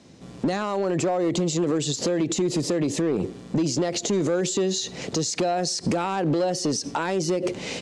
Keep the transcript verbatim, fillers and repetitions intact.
Now I want to draw your attention to verses thirty-two through thirty-three. These next two verses discuss God blesses Isaac